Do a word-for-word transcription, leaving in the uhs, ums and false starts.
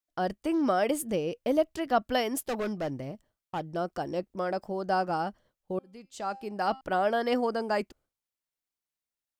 Earthing ಮಾಡಿಸ್ದೇ electric appliances ತಗೊಂಡ್ಬಂದೆ, ಅದ್ನ connect ಮಾಡಕ್ ಹೋದಾಗ ಹೊಡ್ದಿದ್ ಶಾಕಿಂದ ಪ್ರಾಣನೇ ಹೋದಂಗಾಯ್ತು.